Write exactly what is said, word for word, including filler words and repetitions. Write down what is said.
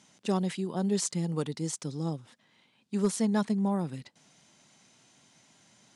John, if you understand what it is to love, you will say nothing more of it.